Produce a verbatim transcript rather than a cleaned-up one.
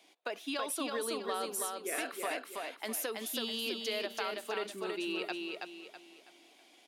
But he but also he really also loves, loves yeah, Bigfoot. Yeah, Bigfoot. And so and he, so he did a found footage movie. movie